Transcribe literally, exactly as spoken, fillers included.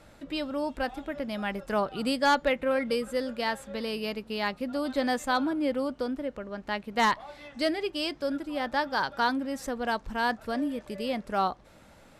ಬಿಜೆಪಿಯವರು ಪ್ರತಿಭಟನೆ ಮಾಡಿದ್ರು. ಇದೀಗ ಪೆಟ್ರೋಲ್, ಡೀಸೆಲ್, ಗ್ಯಾಸ್ ಬೆಲೆ ಏರಿಕೆಯಾಗಿದ್ದು ಜನಸಾಮಾನ್ಯರು ತೊಂದರೆ ಪಡುವಂತಾಗಿದೆ. ಜನರಿಗೆ ತೊಂದರೆಯಾದಾಗ ಕಾಂಗ್ರೆಸ್ ಅವರ ಪರ ಧ್ವನಿ ಎತ್ತಿದೆ ಎಂದರು.